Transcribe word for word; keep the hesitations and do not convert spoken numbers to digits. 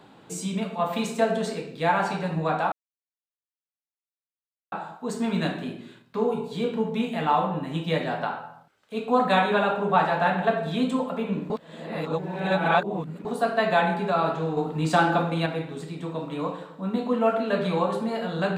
इसी में ऑफिशियल जो ग्यारह सीजन हुआ था उसमें विनर थी, तो ये प्रूफ भी अलाउड नहीं किया जाता। एक और गाड़ी वाला प्रूफ आ जाता है, मतलब ये जो अभी हो सकता है गाड़ी की जो निशान कंपनी या फिर दूसरी जो कंपनी हो उनमें कोई लॉटरी लगी हो और उसमें लग